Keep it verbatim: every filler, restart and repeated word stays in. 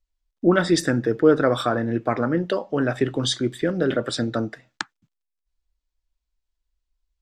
Un asistente puede trabajar en el Parlamento o en la circunscripción del representante.